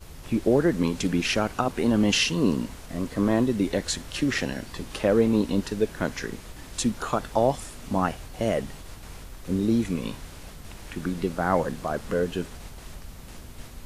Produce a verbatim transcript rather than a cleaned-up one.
He ordered me to be shut up in a machine, and commanded the executioner to carry me into the country, to cut off my head, and leave me to be devoured by birds of